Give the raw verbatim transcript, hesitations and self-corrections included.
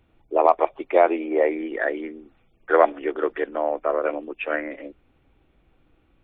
la va a practicar y ahí, ahí pero vamos, yo creo que no tardaremos mucho en, en